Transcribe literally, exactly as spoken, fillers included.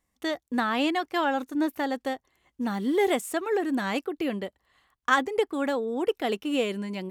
ത്ത് നായേനൊക്കെ വളർത്തുന്ന സ്ഥലത്ത് നല്ല രസമുള്ള ഒരു നായക്കുട്ടിയുണ്ട്. അതിൻ്റെ കൂടെ ഓടിക്കളിക്കുകയായിരുന്നു ഞങ്ങൾ.